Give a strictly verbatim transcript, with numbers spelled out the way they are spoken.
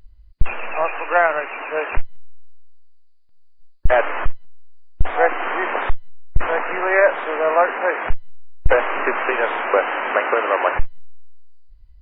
Possible ground reputation. Red Juliet, so the alert two. Two, three, that's west. Make clear the runway.